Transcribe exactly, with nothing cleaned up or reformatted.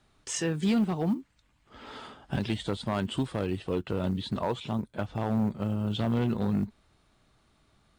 Wie und warum? Eigentlich, das war ein Zufall. Ich wollte ein bisschen Auslandserfahrung äh, sammeln und